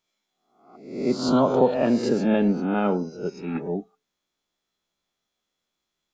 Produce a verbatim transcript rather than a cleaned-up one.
It's not what enters men's mouths that's evil,